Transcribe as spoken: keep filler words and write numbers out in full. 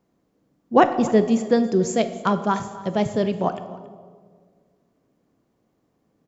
What is the distance to S E C Advisory Board?